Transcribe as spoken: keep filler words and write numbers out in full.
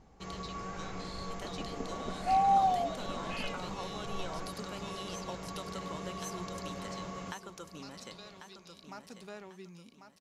Má to dve roviny.